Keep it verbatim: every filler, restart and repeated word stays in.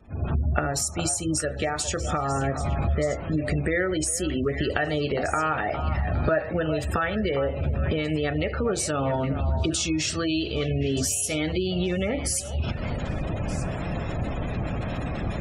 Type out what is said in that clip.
uh, species of gastropod that you can barely see with the unaided eye. But when we find it in the amnicola zone, it's usually in the sandy units